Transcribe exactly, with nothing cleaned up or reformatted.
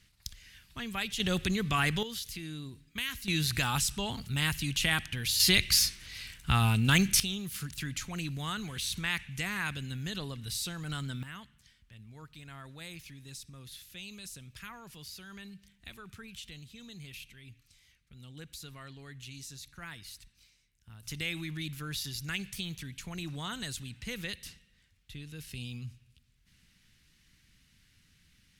I invite you to open your Bibles to Matthew's Gospel, Matthew chapter six, uh, nineteen through twenty-one. We're smack dab in the middle of the Sermon on the Mount. Been working our way through this most famous and powerful sermon ever preached in human history from the lips of our Lord Jesus Christ. Uh, today we read verses nineteen through twenty-one as we pivot to the theme